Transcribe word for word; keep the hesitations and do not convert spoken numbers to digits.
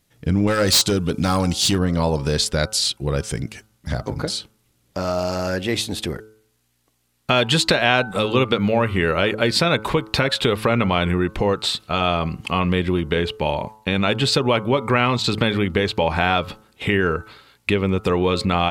And where I stood, but now in hearing all of this, that's what I think happens. Okay. Uh, Jason Stewart. Uh, just to add a little bit more here, I, I sent a quick text to a friend of mine who reports um, on Major League Baseball. And I just said, like, what grounds does Major League Baseball have here, given that there was not